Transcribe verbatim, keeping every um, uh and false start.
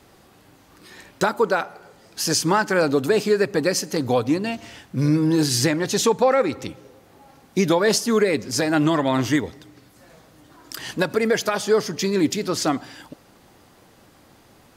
Tako da se smatra da do dve hiljade pedesete. godine zemlja će se oporaviti i dovesti u red za jedan normalan život. Naprimjer, šta su još učinili? Čitao sam